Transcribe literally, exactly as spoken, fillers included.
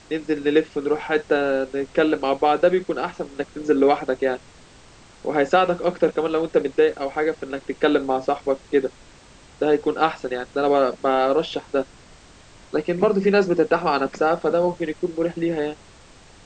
ننزل نلف نروح حتة نتكلم مع بعض، ده بيكون احسن من انك تنزل لوحدك يعني. وهيساعدك اكتر كمان لو انت متضايق او حاجة في انك تتكلم مع صاحبك كده، ده هيكون احسن يعني. ده انا ب- برشح ده. لكن برضه في ناس بترتاح مع نفسها، فده ممكن يكون مريح ليها يعني.